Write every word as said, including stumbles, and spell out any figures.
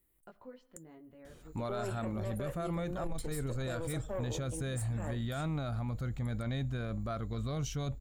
ما را همراهی بفرمایید. اما طی روزهای اخیر نشست وین همانطور که می‌دانید برگزار شد